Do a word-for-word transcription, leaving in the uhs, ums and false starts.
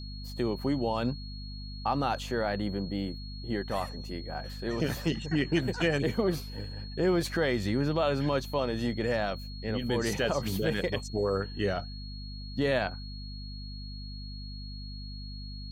Stu, if we won, I'm not sure I'd even be here talking to you guys. It was, it was, it was crazy. It was about as much fun as you could have in You'd a forty hour span. Before, yeah, yeah.